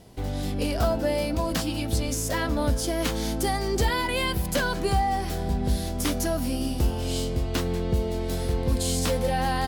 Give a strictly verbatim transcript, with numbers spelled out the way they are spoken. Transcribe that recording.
i obejmu ci przy samocie. Ten dar je w tobie, ty to wiesz. Budź szczedra.